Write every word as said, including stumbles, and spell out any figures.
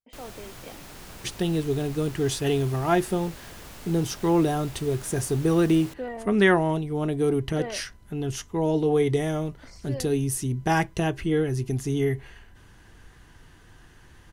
First thing is we're going to go into our setting of our iPhone and then scroll down to accessibility. From there on, you want to go to touch and then scroll all the way down until you see back tap here. As you can see here,